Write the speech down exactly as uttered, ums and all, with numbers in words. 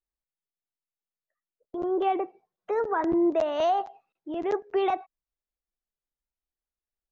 இங்கெடுத்து வந்தே இருப்பிடத்